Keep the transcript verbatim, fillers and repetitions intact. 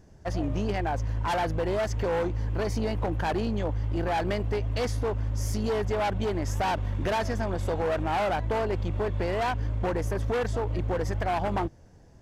indígenas, a las veredas que hoy reciben con cariño, y realmente esto sí es llevar bienestar. Gracias a nuestro gobernador, a todo el equipo del P D A por este esfuerzo y por ese trabajo mancomunado.